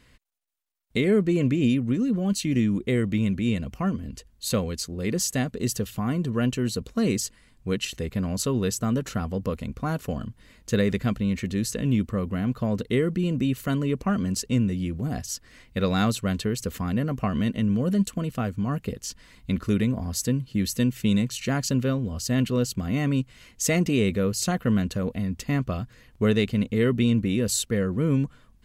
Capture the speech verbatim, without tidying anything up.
Airbnb really wants you to Airbnb an apartment, so its latest step is to find renters a place, which they can also list on the travel booking platform. Today, the company introduced a new program called Airbnb-Friendly Apartments in the U S. It allows renters to find an apartment in more than twenty-five markets, including Austin, Houston, Phoenix, Jacksonville, Los Angeles, Miami, San Diego, Sacramento, and Tampa, where they can Airbnb a spare room